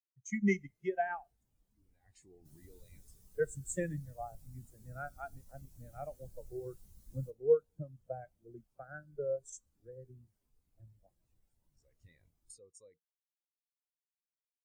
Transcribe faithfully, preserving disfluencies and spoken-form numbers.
that you need to get out. An actual real answer. There's some sin in your life, and you say, man, I, I, I, man, I don't want the Lord. When the Lord comes back, will He find us ready and watching? As I can. So it's like,